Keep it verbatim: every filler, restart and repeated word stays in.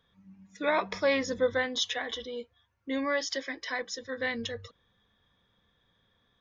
Throughout plays of revenge tragedy, numerous different types of revenge are played.